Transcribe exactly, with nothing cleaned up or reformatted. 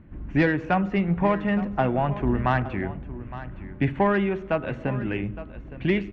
There is something important I want to remind you. Before you start assembly, please